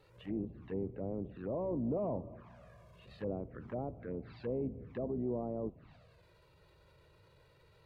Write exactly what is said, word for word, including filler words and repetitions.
She was at the same time. She said, oh, no. She said, I forgot to say W I L